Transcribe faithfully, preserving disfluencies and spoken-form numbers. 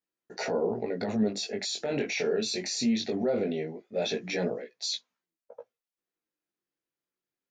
occur when a government's expenditures exceed the revenue that it generates.